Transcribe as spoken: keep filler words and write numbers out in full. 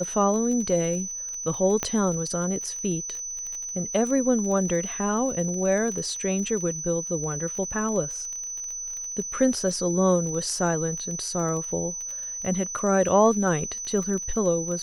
The following day the whole town was on its feet, and everyone wondered how and where the stranger would build the wonderful palace. The princess alone was silent and sorrowful, and had cried all night till her pillow was